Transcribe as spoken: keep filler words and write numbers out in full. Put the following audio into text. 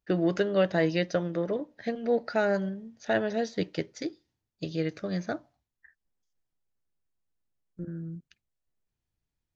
그 모든 걸 다 이길 정도로 행복한 삶을 살 수 있겠지? 이 길을 통해서? 음,